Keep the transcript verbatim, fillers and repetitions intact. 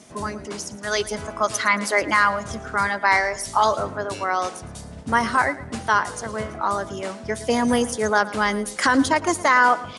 going through some really difficult times right now with the coronavirus all over the world. My heart and thoughts are with all of you, your families, your loved ones. Come check us out